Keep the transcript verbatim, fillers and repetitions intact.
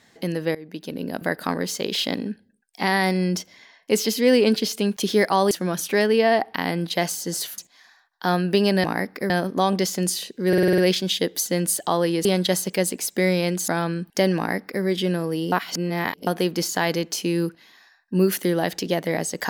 in the very beginning of our conversation. And it's just really interesting to hear Ollie from Australia and Jess is um, being in a, mark, a long-distance relationship since Ollie is and Jessica's experience from Denmark originally. Now they've decided to move through life together as a couple.